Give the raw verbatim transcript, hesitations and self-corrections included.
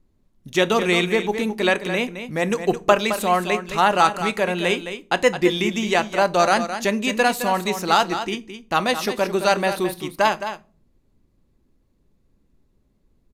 ਜਦੋਂ railway booking clerk ਨੇ ਮੈਨੂੰ ਉੱਪਰਲੀ ਸੌਣ ਲਈ ਥਾਂ ਰਾਖਵੀਂ ਕਰਨ ਲਈ ਅਤੇ ਦਿੱਲੀ ਦੀ ਯਾਤਰਾ ਦੌਰਾਨ ਚੰਗੀ ਤਰ੍ਹਾਂ ਸੌਣ ਦੀ ਸਲਾਹ ਦਿੱਤੀ ਤਾਂ ਮੈਂ ਸ਼ੁਕਰਗੁਜ਼ਾਰ ਮਹਿਸੂਸ ਕੀਤਾ।